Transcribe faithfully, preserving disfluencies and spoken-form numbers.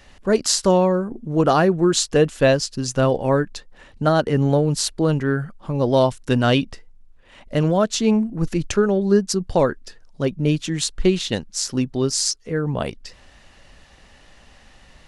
Bright star, would I were steadfast as thou art, not in lone splendor hung aloft the night, and watching with eternal lids apart, like nature's patient sleepless eremite.